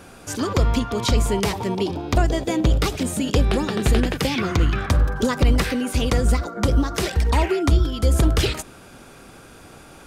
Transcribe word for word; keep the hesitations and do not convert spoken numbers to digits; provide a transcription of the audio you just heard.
Slew of people chasing after me. Further than the eye can see, it runs in the family. Blocking and knocking these haters out with my click. All we need is some kicks.